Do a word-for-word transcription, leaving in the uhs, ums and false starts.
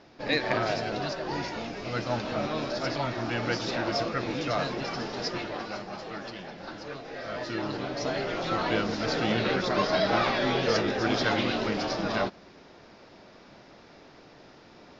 It has. Well, they're going from, they're going from being registered as a crippled child uh, to being Mister Universe or the British heavyweight weightlifting champion.